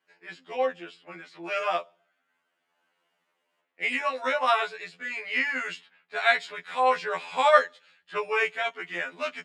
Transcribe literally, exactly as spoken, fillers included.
is gorgeous when it's lit up. And you don't realize it's being used to actually cause your heart to wake up again. Look at